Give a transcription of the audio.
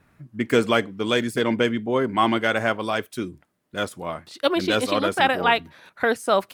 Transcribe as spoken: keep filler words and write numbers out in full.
Because like the lady said on Baby Boy, mama got to have a life too. That's why. I mean, she, she looks at important. It like her self